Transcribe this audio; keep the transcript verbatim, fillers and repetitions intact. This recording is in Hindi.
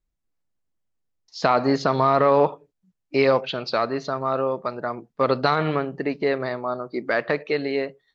शादी समारोह। ए ऑप्शन शादी समारोह। पंद्रह प्रधानमंत्री के मेहमानों की बैठक के लिए।